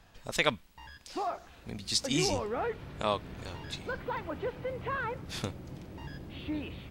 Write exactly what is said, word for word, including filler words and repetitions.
I think I'm maybe just Are easy. You all right? Oh, oh, gee. Looks like we're just in time. Sheesh.